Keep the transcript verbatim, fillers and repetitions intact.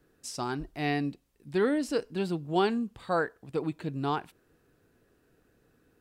son, and there is a there's a one part that we could not